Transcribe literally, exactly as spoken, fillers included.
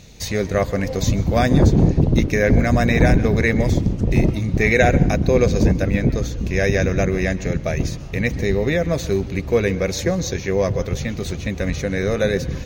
Ha sido el trabajo en estos cinco años y que de alguna manera logremos eh, integrar a todos los asentamientos que hay a lo largo y ancho del país. En este gobierno se duplicó la inversión, se llevó a cuatrocientos ochenta millones de dólares